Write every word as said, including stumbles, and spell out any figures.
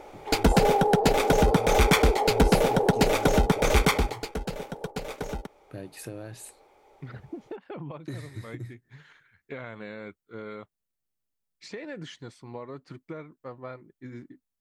Belki seversin. Bakalım belki. Yani evet. e, şey ne düşünüyorsun bu arada? Türkler ben ben iz-